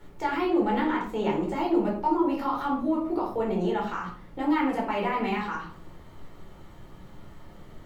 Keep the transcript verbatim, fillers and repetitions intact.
จะให้หนูมานั่งอัดเสียงจะให้หนูมาต้องมาวิเคราะห์คำพูดพูดกับคนอย่างนี้เหรอคะแล้วงานมันจะไปได้ไหมอะคะ